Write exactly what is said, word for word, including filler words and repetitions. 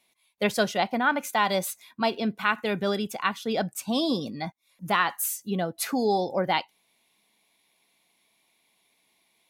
Their socioeconomic status might impact their ability to actually obtain that, you know, tool or that